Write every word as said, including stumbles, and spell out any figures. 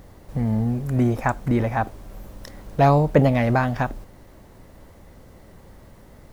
อืมดีครับดีเลยครับแล้วเป็นยังไงบ้างครับ